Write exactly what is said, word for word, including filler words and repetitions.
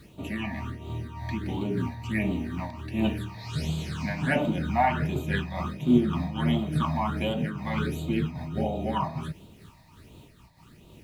camera. People live in a canyon and no tent. And that's at night, they say about two in the morning or something like that, everybody's asleep on wall warm.